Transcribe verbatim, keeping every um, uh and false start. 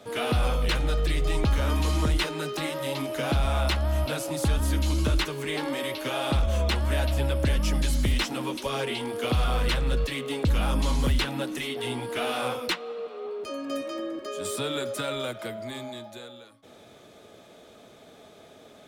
Я на три денька, мама, я на три денька. Нас несется куда-то время река, но вряд ли напрячем беспечного паренька. Я на три денька, мама, я на три денька. Часы летели, как дни недели.